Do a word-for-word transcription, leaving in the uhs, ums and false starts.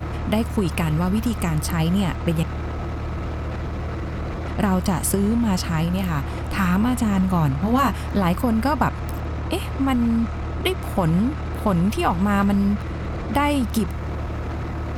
ได้คุยกันว่าวิธีการใช้เนี่ยเป็นยังไงเราจะซื้อมาใช้เนี่ยค่ะถามอาจารย์ก่อนเพราะว่าหลายคนก็แบบเอ๊ะมันได้ผลผลที่ออกมามันได้กี่